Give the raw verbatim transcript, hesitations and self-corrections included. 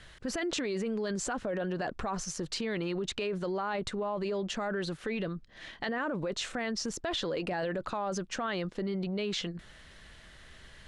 For centuries, England suffered under that process of tyranny which gave the lie to all the old charters of freedom, and out of which France especially gathered a cause of triumph and indignation.